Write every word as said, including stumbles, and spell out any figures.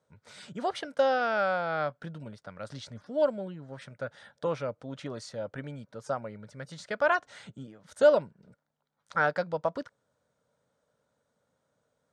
И, в общем-то, придумались там различные формулы, в общем-то, тоже получилось применить тот самый математический аппарат. И в целом, как бы попытка